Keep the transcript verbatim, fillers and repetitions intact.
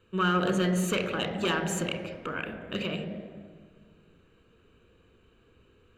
Well, as in sick, like, yeah, I'm sick, bro, okay?